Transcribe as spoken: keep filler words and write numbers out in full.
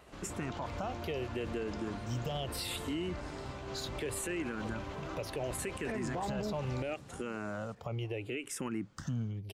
C'est important d'identifier ce que c'est, là, de, parce qu'on sait qu'il y a des accusations de meurtre euh, premier degré qui sont les plus